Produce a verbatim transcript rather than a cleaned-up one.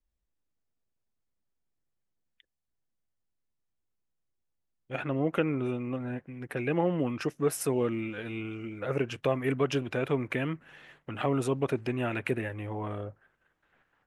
احنا ممكن ن- نكلمهم ونشوف بس هو الافريج بتاعهم ايه، البادجت بتاعتهم كام، ونحاول نظبط الدنيا على كده يعني. هو